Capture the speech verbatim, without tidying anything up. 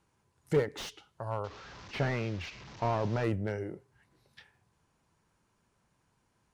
fixed or changed or made new.